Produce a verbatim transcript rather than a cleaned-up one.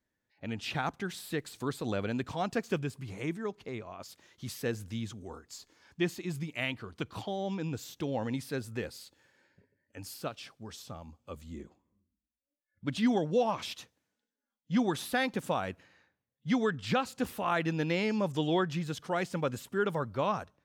And in chapter six, verse eleven, in the context of this behavioral chaos, he says these words. This is the anchor, the calm in the storm. And he says this, and such were some of you. But you were washed, you were sanctified, you were justified in the name of the Lord Jesus Christ and by the Spirit of our God.